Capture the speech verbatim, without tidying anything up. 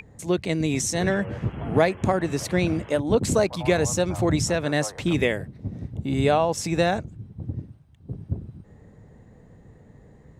Look in the center right part of the screen. It looks like you got a seven forty-seven S P there. Y'all see that?